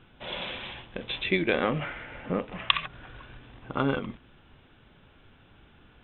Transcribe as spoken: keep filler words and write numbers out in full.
That's two down. Oh, I am